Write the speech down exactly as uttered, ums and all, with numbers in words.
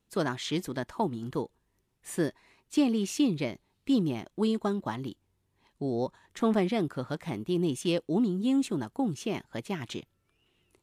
做到十足的透明度。四、建立信任，避免微观管理。五、充分认可和肯定那些无名英雄的贡献和价值。